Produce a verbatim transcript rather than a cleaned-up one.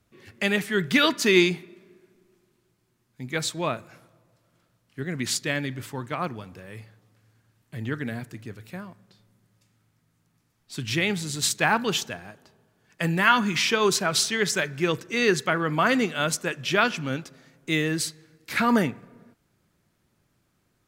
And if you're guilty, then guess what? You're going to be standing before God one day, and you're going to have to give account. So James has established that, and now he shows how serious that guilt is by reminding us that judgment is coming.